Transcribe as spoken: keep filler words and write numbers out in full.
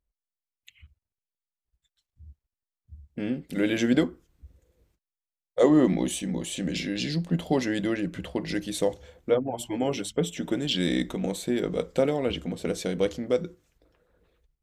Hmm. Le- les jeux vidéo? Ah oui, moi aussi, moi aussi, mais je- j'y joue plus trop aux jeux vidéo, j'ai plus trop de jeux qui sortent. Là, moi, en ce moment, je sais pas si tu connais, j'ai commencé, euh, bah, tout à l'heure, là, j'ai commencé la série Breaking Bad.